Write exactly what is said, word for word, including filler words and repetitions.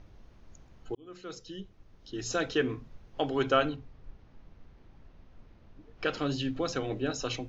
Pour Donoflowski, qui est cinquième en Bretagne, quatre-vingt-dix-huit points, c'est vraiment bien, sachant